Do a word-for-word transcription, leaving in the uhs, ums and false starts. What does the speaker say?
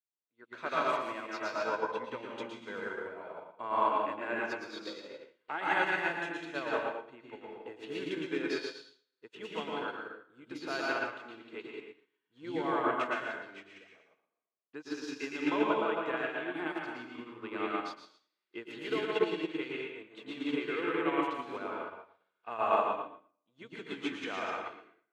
you're cut off from the outside world. You don't do very well, um, and that is a mistake. I have had to tell people, if you do this, if you bunker, you decide not to communicate, you are on track to lose your job. This is, in a moment like that, you have to be brutally honest. If you don't communicate and communicate early and often well, um, you could lose your job.